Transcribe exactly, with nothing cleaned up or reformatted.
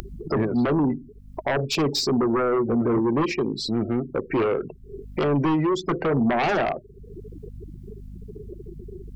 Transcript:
There yes. were many objects in the world and their relations mm-hmm. appeared. And they used the term Maya